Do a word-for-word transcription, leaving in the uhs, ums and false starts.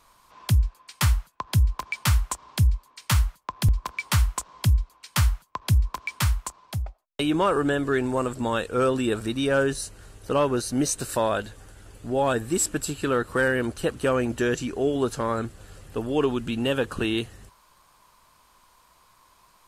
You might remember in one of my earlier videos that I was mystified why this particular aquarium kept going dirty all the time. The water would be never clear.